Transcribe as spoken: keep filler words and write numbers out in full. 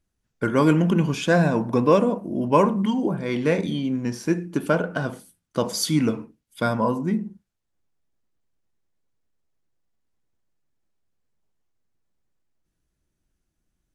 الراجل ممكن يخشها وبجدارة، وبرضه هيلاقي إن الست فارقة في تفصيلة. فاهم قصدي؟